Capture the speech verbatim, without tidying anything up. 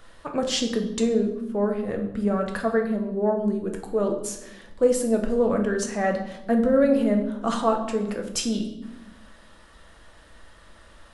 Not much she could do for him beyond covering him warmly with quilts, placing a pillow under his head, and brewing him a hot drink of tea.